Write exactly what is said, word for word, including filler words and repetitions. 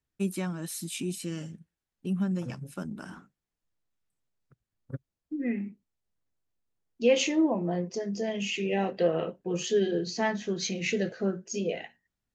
因为这样而失去一些灵魂的养分吧。嗯，也许我们真正需要的不是删除情绪的科技，